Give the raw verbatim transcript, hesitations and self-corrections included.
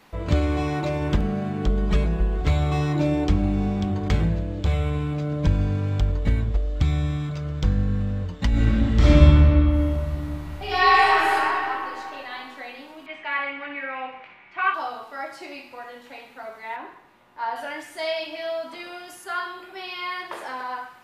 two-week board and train program. Uh, as I was saying, he'll do some commands, uh,